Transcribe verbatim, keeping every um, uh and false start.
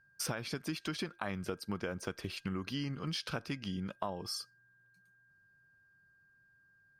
zeichnet sich durch den Einsatz modernster Technologien und Strategien aus.